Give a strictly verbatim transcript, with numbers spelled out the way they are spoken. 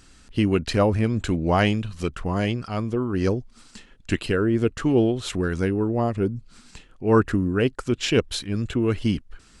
He would tell him to wind the twine on the reel, to carry the tools where they were wanted, or to rake the chips into a heap.